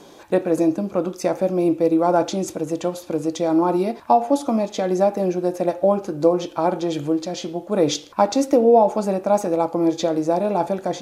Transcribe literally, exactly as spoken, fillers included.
Reprezentând producția fermei în perioada cincisprezece optsprezece ianuarie, au fost comercializate în județele Olt, Dolj, Argeș, Vâlcea și București. Aceste ouă au fost retrase de la comercializare, la fel ca și